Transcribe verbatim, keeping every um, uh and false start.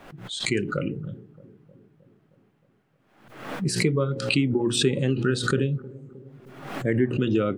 Scale कर लेना। इसके बाद कीबोर्ड से एन प्रेस करें, एडिट में जाकर